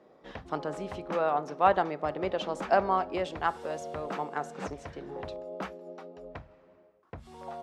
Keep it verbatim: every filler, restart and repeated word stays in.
Fantasiefigur und so weiter. Mir bei der Metashows immer irgendetwas, wo man ausgesetzt hat.